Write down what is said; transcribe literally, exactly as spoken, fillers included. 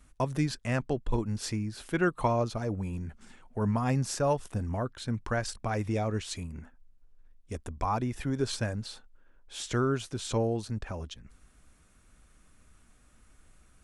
Of these ample potencies, fitter cause, I ween, were mine self than marks impressed by the outer scene. Yet the body through the sense stirs the soul's intelligence.